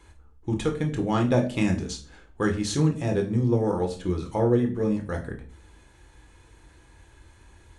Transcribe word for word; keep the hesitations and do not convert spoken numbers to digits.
who took him to Wyandotte, Kansas, where he soon added new laurels to his already brilliant record.